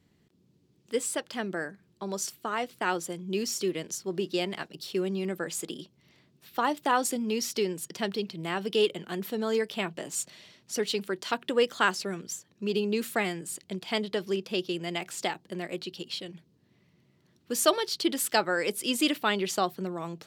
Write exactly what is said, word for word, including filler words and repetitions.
This September, almost five thousand new students will begin at MacEwan University. five thousand new students attempting to navigate an unfamiliar campus, searching for tucked-away classrooms, meeting new friends, and tentatively taking the next step in their education. With so much to discover, it's easy to find yourself in the wrong